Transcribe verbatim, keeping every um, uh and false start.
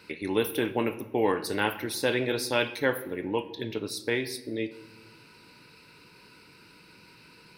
He lifted one of the boards, and after setting it aside carefully, looked into the space beneath.